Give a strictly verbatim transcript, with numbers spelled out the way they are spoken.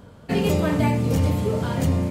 We can contact you if you are